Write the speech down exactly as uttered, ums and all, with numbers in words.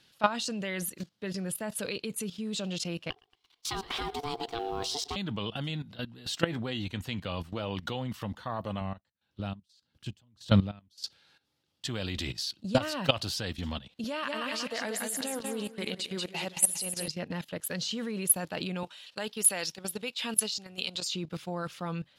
fashion, there's building the set, so it's a huge undertaking. So how do they become more sustainable? I mean, uh, straight away you can think of, well, going from carbon arc lamps to tungsten lamps to L E Ds. Yeah. That's got to save you money. Yeah, yeah and actually, there, I was listening to a really great interview with the head of sustainability at Netflix, and she really said that, you know, like you said, there was the big transition in the industry before from